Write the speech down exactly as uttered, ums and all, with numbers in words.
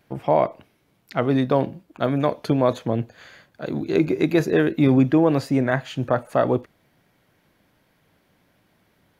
of heart. I really don't. I mean, not too much, man. I, I guess, you know, we do want to see an action-packed fight with